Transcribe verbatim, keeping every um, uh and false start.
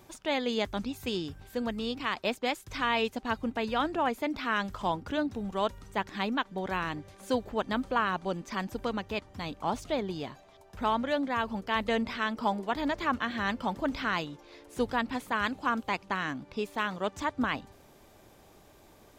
ออสเตรเลียตอนที่สี่ซึ่งวันนี้ค่ะ เอส บี เอส ไทยจะพาคุณไปย้อนรอยเส้นทางของเครื่องปรุงรสจากไหหมักโบราณสู่ขวดน้ำปลาบนชั้นซุปเปอร์มาร์เก็ตในออสเตรเลียพร้อมเรื่องราวของการเดินทางของวัฒนธรรมอาหารของคนไทยสู่การผสานความแตกต่างที่สร้างรสชาติใหม่